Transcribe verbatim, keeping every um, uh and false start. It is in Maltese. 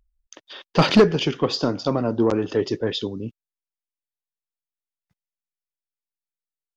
Taħt l-ebda ċirkostanza ma ngħadduha lil terzi persuni.